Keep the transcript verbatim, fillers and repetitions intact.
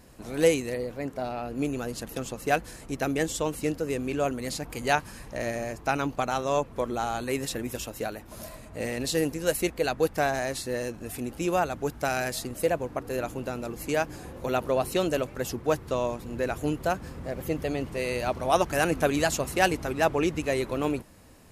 ley de renta mínima de inserción social y también son ciento diez mil los almerienses que ya eh, están amparados por la ley de servicios sociales. Eh, en ese sentido decir que la apuesta es eh, definitiva, la apuesta es sincera por parte de la Junta de Andalucía, con la aprobación de los presupuestos de la Junta eh, recientemente aprobados que dan estabilidad social, estabilidad política y económica.